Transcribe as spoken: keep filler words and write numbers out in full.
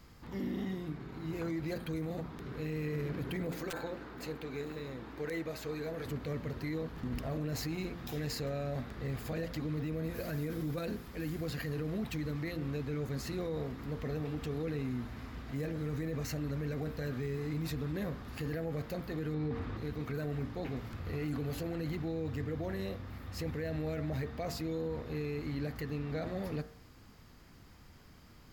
y, y hoy día estuvimos, eh, estuvimos flojos. Siento que por ahí pasó, digamos, el resultado del partido. Aún así, con esas eh, fallas que cometimos a nivel, a nivel grupal, el equipo se generó mucho y también desde lo ofensivo nos perdemos muchos goles y, y algo que nos viene pasando también la cuenta desde inicio del torneo. Generamos bastante, pero eh, concretamos muy poco. Eh, y como somos un equipo que propone, siempre vamos a dar más espacio eh, y las que tengamos, las